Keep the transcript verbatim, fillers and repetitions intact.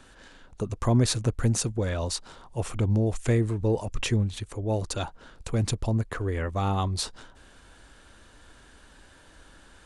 that the promise of the Prince of Wales offered a more favourable opportunity for Walter to enter upon the career of arms.